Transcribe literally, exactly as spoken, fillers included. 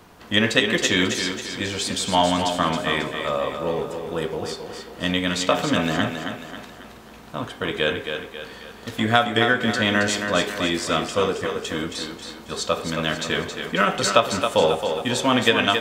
You're going to take your tubes, these are some small ones from a uh, roll of labels, and you're going to stuff them in there. That looks pretty good. If you have bigger containers like these um, toilet paper tubes, you'll stuff them in there too. You don't have to stuff them full, you just want to get enough